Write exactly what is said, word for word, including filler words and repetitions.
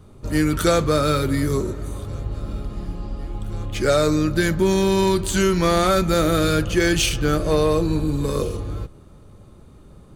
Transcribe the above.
Bir haber yok. Geldi bu tümene geçti Allah.